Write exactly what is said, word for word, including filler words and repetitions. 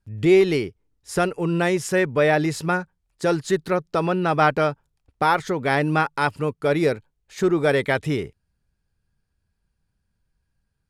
डेले सन् उन्नाइस सय बयालिसमा चलचित्र तमन्नाबाट पार्श्व गायनमा आफ्नो करियर सुरु गरेका थिए।